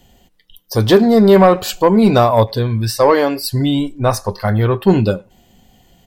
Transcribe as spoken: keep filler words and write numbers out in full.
"Codziennie niemal przypomina o tym, wysyłając mi na spotkanie rotundę."